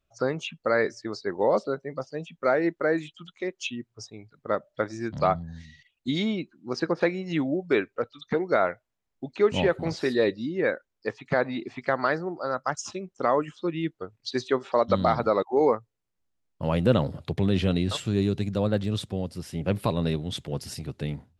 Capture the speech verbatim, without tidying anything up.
bastante praia, se você gosta, tem bastante praia e praia de tudo que é tipo, assim, pra, pra visitar. Hum. E você consegue ir de Uber pra tudo que é lugar. O que eu te Nossa. aconselharia é ficar, ficar mais no, na parte central de Floripa. Não sei se você ouviu falar da hum. Barra da Lagoa. Não, ainda não. Tô planejando isso não. e aí eu tenho que dar uma olhadinha nos pontos, assim. Vai me falando aí alguns pontos, assim, que eu tenho.